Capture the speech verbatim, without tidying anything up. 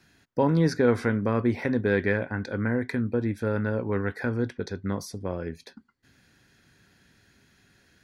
Bonnier's girlfriend Barbie Henneberger and American Buddy Werner were recovered but had not survived.